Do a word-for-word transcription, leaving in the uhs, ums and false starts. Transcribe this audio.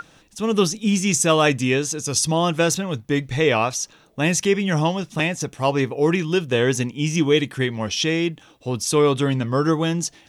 It's one of those easy sell ideas. It's a small investment with big payoffs. Landscaping your home with plants that probably have already lived there is an easy way to create more shade, hold soil during the murder winds,